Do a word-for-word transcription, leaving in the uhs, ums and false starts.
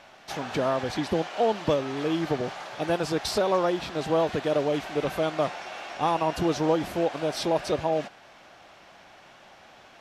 From Jarvis, he's done unbelievable, and then his acceleration as well to get away from the defender and onto his right foot, and then slots it home.